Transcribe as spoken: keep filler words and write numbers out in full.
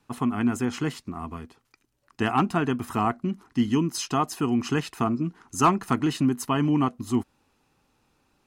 von einer sehr schlechten Arbeit. Der Anteil der Befragten, die Junts Staatsführung schlecht fanden, sank verglichen mit zwei Monaten so